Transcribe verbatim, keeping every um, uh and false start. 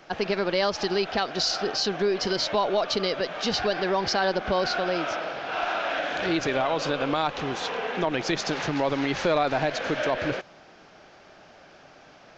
I think everybody else did. Lee Camp just sort of rooted to the spot watching it, but just went the wrong side of the post for Leeds. Easy that, wasn't it? The marking was non-existent from Rotherham. You feel like the heads could drop.